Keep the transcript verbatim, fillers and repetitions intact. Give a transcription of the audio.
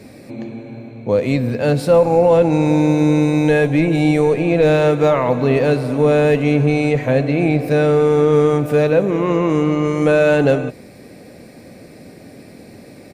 وإذ أسر النبي إلى بعض أزواجه حديثا فلما نبأ